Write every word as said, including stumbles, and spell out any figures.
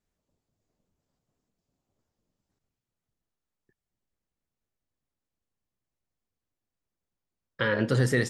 Ah, entonces eres